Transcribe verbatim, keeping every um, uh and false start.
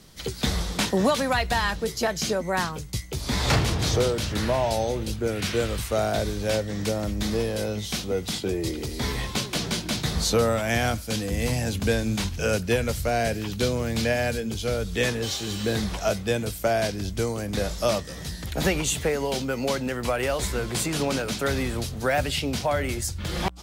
We'll be right back with Judge Joe Brown. Sir Jamal has been identified as having done this. Let's see. Sir Anthony has been identified as doing that, and Sir Dennis has been identified as doing the other. I think he should pay a little bit more than everybody else, though, because he's the one that would throw these ravishing parties.